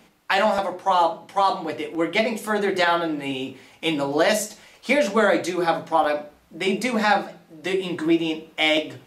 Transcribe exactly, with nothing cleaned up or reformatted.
I don't have a prob problem with it. We're getting further down in the, in the list. Here's where I do have a product. They do have the ingredient egg